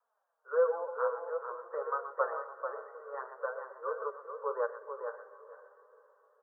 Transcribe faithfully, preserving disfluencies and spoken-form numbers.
Luego anunció sus temas para cineastas y otro tipo de artistas.